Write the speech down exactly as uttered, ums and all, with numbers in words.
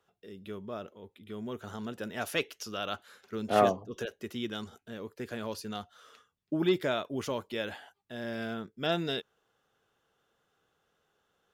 gubbar och gummor kan hamna lite i affekt sådär runt ja. tjugoett och trettio tiden. Och det kan ju ha sina olika orsaker. Men